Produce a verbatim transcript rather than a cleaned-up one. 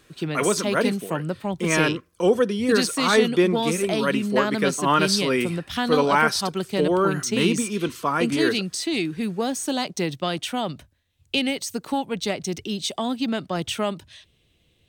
documents I wasn't taken ready for from it. the property. And over the years, the I've been getting ready for it because honestly, from the panel for the last of Republican four, appointees, maybe even five including years, including two who were selected by Trump. In it, the court rejected each argument by Trump